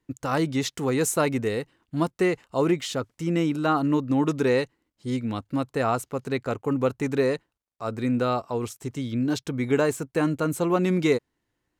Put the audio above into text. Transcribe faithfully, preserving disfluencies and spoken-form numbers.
ತಾಯಿಗ್ ಎಷ್ಟ್ ವಯಸ್ಸಾಗಿದೆ ಮತ್ತೆ ಅವ್ರಿಗ್ ಶಕ್ತಿನೇ ಇಲ್ಲ ಅನ್ನೋದ್ ನೋಡುದ್ರೆ ಹೀಗ್ ಮತ್ಮತ್ತೆ ಆಸ್ಪತ್ರೆಗ್ ಕರ್ಕೊಂಡ್ ಬರ್ತಿದ್ರೆ ಅದ್ರಿಂದ ಅವ್ರ್ ಸ್ಥಿತಿ ಇನ್ನಷ್ಟ್ ಬಿಗಡಾಯ್ಸತ್ತೆ ಅಂತನ್ಸಲ್ವಾ ನಿಮ್ಗೆ?